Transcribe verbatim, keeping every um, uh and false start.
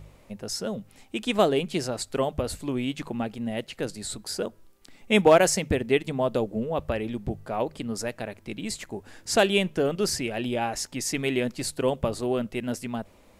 equivalentes às trompas fluídico-magnéticas de sucção, embora sem perder de modo algum o aparelho bucal que nos é característico, salientando-se, aliás, que semelhantes trompas ou antenas de matéria